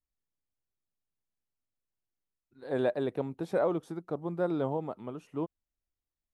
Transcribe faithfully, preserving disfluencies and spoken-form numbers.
ال- اللي كان منتشر اول اكسيد الكربون ده اللي هو م- ملوش لون.